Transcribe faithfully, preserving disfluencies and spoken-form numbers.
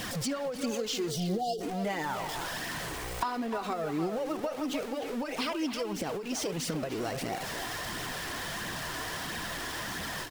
deal with the issues right now. I'm in a hurry. What, what, what would you? What, what, how do you deal with that? What do you say to somebody like that?